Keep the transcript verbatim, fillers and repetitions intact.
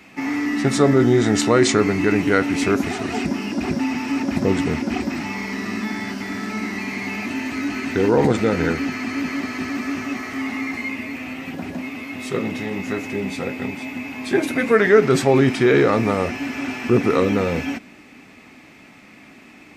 Since I've been using Slicer, I've been getting gappy surfaces. Bugs me. Okay, we're almost done here. seventeen, fifteen seconds. Seems to be pretty good, this whole E T A on the, on the